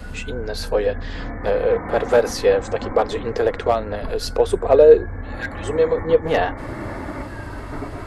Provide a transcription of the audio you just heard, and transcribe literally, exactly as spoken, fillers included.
inne swoje perwersje w taki bardziej intelektualny sposób, ale jak rozumiem, nie mnie.